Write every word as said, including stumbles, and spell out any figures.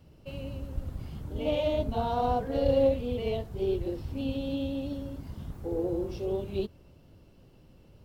Les nobles libertés de filles, aujourd'hui.